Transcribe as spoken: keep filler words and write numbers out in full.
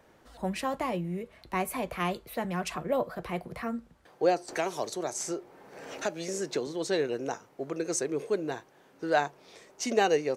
红烧带鱼、白菜苔、蒜苗炒肉和排骨汤。我要刚好的做他吃，他毕竟是九十多岁的人了，我不能跟随便混了，是不是啊？尽量的有